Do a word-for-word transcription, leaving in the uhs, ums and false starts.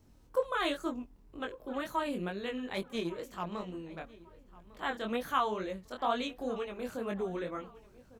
ก็ไม่คือมันกูไม่ค่อยเห็นมันเล่นไอจีด้วยซ้ำอ่ะมึงแบบแทบจะไม่เข้าเลยสตอรี่กูมันยังไม่เคยมาดูเลยมั้ง